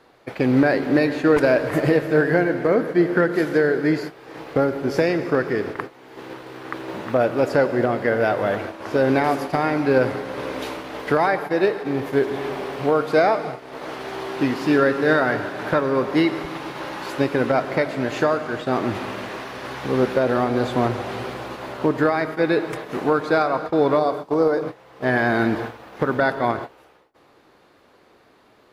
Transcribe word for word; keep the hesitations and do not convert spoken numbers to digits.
I can ma make sure that if they're going to both be crooked, they're at least both the same crooked. But let's hope we don't go that way. So now it's time to dry fit it, and if it works out, you can see right there I cut a little deep, just thinking about catching a shark or something. A little bit better on this one. We'll dry fit it. If it works out, I'll pull it off, glue it, and put her back on.